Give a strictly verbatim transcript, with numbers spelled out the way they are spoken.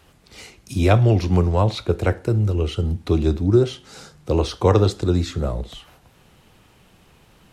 Hi ha molts manuals que tracten de les entolladures de les cordes tradicionals.